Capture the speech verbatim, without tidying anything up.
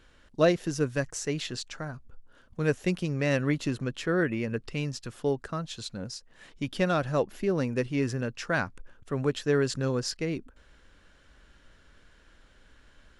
Life is a vexatious trap. When a thinking man reaches maturity and attains to full consciousness, he cannot help feeling that he is in a trap from which there is no escape.